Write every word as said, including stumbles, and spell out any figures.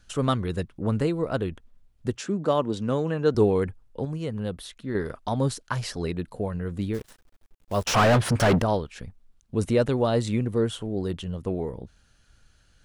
remember that when they were uttered, the true God was known and adored only in an obscure, almost isolated corner of the earth, while triumphant idolatry was the otherwise universal religion of the world.